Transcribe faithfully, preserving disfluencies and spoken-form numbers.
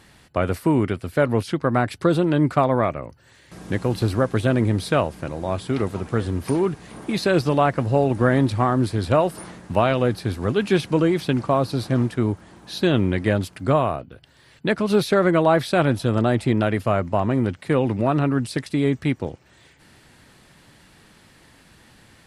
by the food at the federal Supermax prison in Colorado. Nichols is representing himself in a lawsuit over the prison food. He says the lack of whole grains harms his health, violates his religious beliefs, and causes him to sin against God. Nichols is serving a life sentence in the nineteen ninety-five bombing that killed one hundred sixty-eight people.